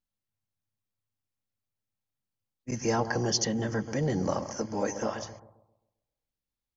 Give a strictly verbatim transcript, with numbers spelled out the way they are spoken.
Maybe the alchemist had never been in love, the boy thought.